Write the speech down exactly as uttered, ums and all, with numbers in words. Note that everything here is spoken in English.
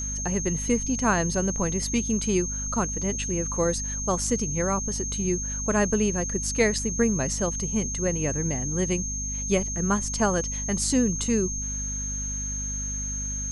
I have been fifty times on the point of speaking to you, confidentially of course, while sitting here opposite to you, what I believe I could scarcely bring myself to hint to any other man living. Yet I must tell it, and soon too.